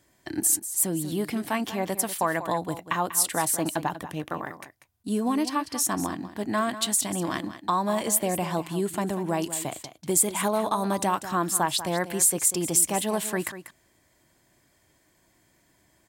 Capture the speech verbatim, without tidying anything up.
so you can find care that's affordable without stressing about the paperwork. You want to talk to someone, but not just anyone. Alma is there to help you find the right fit. Visit helloalma.com slash therapy60 to schedule a free